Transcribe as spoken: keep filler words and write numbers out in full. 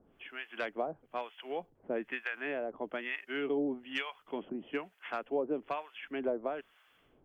chemin du Lac-Vert, phase trois. Ça a été donné à la compagnie Eurovia Construction. C'est la troisième phase du chemin du Lac-Vert.